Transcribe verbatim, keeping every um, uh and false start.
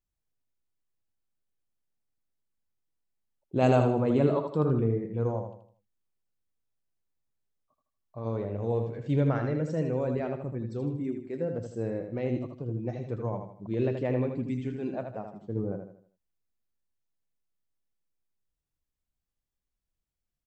لا لا، هو ميال اكتر ل- لرعب. اه يعني هو في ما معناه مثلا ان هو ليه علاقه بالزومبي وكده، بس آه، مايل اكتر لناحيه الرعب، وبيقول لك يعني مايكل بي جوردن ابدع في الفيلم ده.